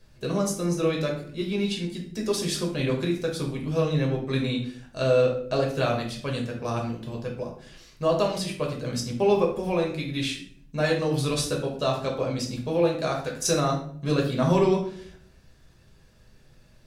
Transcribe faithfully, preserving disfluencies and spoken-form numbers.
Tenhle ten zdroj, tak jediný, čím ty, ty to jsi schopný dokryt, tak jsou buď uhelný nebo plynný e, elektrárny, případně teplárny u toho tepla. No a tam musíš platit emisní povolenky, když najednou vzroste poptávka po emisních povolenkách, tak cena vyletí nahoru.